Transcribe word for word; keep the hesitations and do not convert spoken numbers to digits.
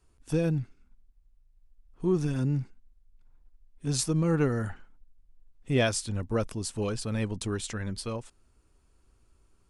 Then, who then is the murderer? He asked in a breathless voice, unable to restrain himself.